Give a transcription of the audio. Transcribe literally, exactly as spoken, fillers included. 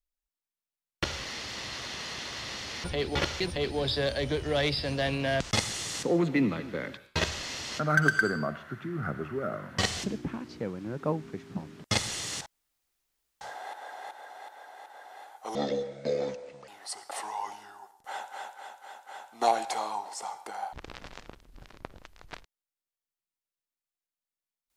It was, it was a, a good race, and then... Uh... It's always been like that. And I hope very much that you have as well. Put a patio in a goldfish pond. A little more music for all you night owls out there.